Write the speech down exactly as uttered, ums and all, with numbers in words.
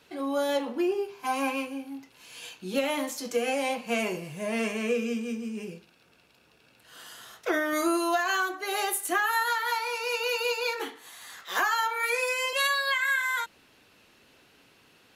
what we had yesterday. Throughout this time,